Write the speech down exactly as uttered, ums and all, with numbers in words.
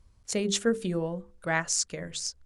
Sage for fuel, grass scarce.